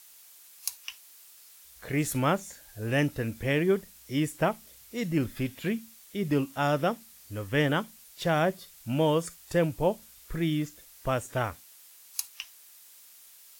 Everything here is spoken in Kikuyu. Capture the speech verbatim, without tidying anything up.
Christmas, Lenten period, Easter, Eid al-Fitr, Eid al-Adha, novena, church, mosque, temple, priest, pastor.